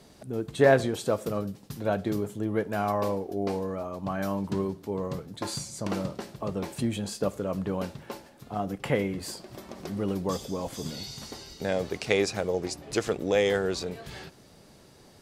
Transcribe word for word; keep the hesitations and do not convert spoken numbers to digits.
The jazzier stuff that, I'm, that I do with Lee Ritenour or uh, my own group, or just some of the other fusion stuff that I'm doing, uh, the K's really work well for me. Now the K's had all these different layers, and